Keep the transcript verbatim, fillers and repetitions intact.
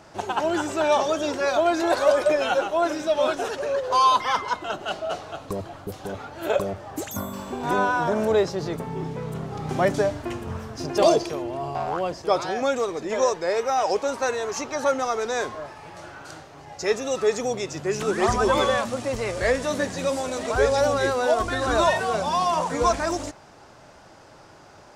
먹을 수 있어요. 먹을 수 있어요. 먹을 수 있어요. 먹을 수 있어. 먹을 수 있어. 아. 눈물의 시식. 맛있어요? 진짜 오! 맛있어. 와, 너무 맛있어. 그러니까 정말 좋아하는 것 같아. 이거 내가 어떤 스타일이냐면 쉽게 설명하면은 제주도 돼지고기 있지. 제주도 돼지고기. 아, 맞아, 맞아. 흑돼지. 멜젓에 찍어 먹는 그 돼지고기. 맞아, 맞아, 맞아, 맞아. 그거, 그거 태국.